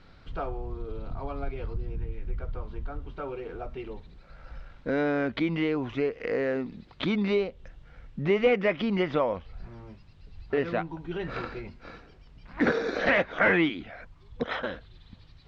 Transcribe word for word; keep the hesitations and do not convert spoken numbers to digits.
Gustavo, euh, avant la guerre des, des, des quatorze, quand Gustavo Latelo? Euh, quinze, eh, quinze, diciotto a quinze sono. Mm. È un concorrente o che? Sì.